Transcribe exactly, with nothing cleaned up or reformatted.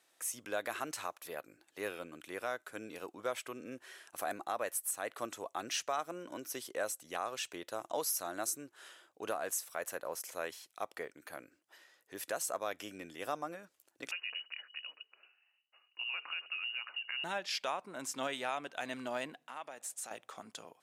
flexibler gehandhabt werden. Lehrerinnen und Lehrer können ihre Überstunden auf einem Arbeitszeitkonto ansparen und sich erst Jahre später auszahlen lassen oder als Freizeitausgleich abgelten können. Hilft das aber gegen den Lehrermangel? Halt starten ins neue Jahr mit einem neuen Arbeitszeitkonto.